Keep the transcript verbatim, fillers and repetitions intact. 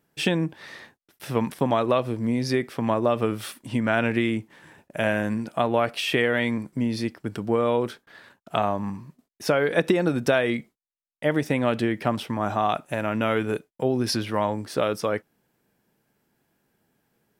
for, for my love of music, for my love of humanity, and I like sharing music with the world. Um, so at the end of the day, everything I do comes from my heart, and I know that all this is wrong. So it's like,